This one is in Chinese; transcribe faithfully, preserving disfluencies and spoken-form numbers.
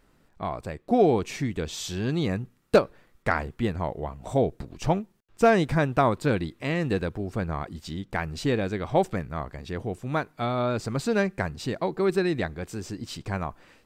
啊，在过去的十年的改变哈，往后补充。再看到这里 and 的部分啊，以及感谢了这个 Hoffman 啊，感谢霍夫曼。呃，什么事呢？感谢哦，各位这里两个字是一起看哦。